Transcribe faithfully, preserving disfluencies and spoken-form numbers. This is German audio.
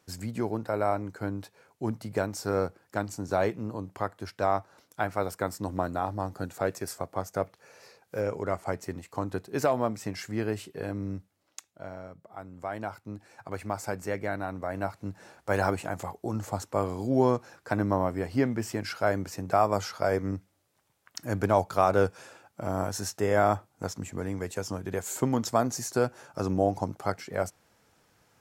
das Video runterladen könnt und die ganze, ganzen Seiten und praktisch da einfach das Ganze nochmal nachmachen könnt, falls ihr es verpasst habt äh, oder falls ihr nicht konntet. Ist auch mal ein bisschen schwierig ähm, äh, an Weihnachten, aber ich mache es halt sehr gerne an Weihnachten, weil da habe ich einfach unfassbare Ruhe, kann immer mal wieder hier ein bisschen schreiben, ein bisschen da was schreiben. Äh, bin auch gerade, äh, es ist der, lasst mich überlegen, welcher ist heute, der fünfundzwanzigste Also morgen kommt praktisch erst